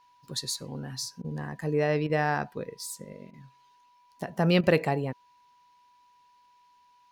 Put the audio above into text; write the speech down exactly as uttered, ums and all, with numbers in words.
pues eso, unas, una calidad de vida pues eh, ta- también precaria.